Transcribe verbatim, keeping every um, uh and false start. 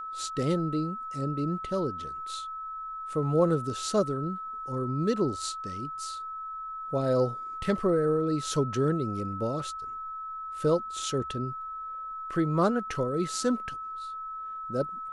standing, and intelligence from one of the southern or middle states, while temporarily sojourning in Boston, felt certain premonitory symptoms that